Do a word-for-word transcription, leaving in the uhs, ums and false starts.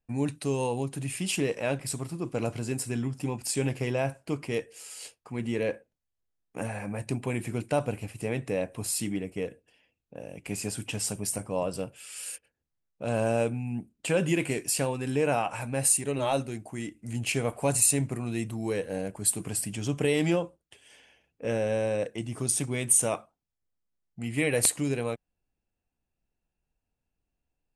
Molto, molto difficile e anche e soprattutto per la presenza dell'ultima opzione che hai letto che, come dire, eh, mette un po' in difficoltà perché effettivamente è possibile che, eh, che sia successa questa cosa. Ehm, c'è da dire che siamo nell'era Messi-Ronaldo in cui vinceva quasi sempre uno dei due, eh, questo prestigioso premio, eh, e di conseguenza mi viene da escludere